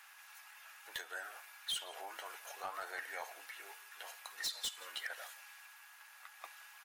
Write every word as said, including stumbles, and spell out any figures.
De même, son rôle dans le programme a valu à Rubio une reconnaissance mondiale.